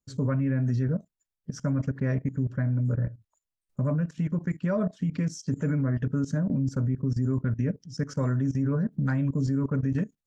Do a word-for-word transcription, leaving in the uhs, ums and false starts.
इसको वन ही रहने दीजिएगा। इसका मतलब क्या है कि टू प्राइम नंबर है। अब हमने थ्री को पिक किया और थ्री के जितने भी मल्टीपल्स हैं उन सभी को जीरो कर दिया। सिक्स ऑलरेडी जीरो है, नाइन को जीरो कर दीजिए,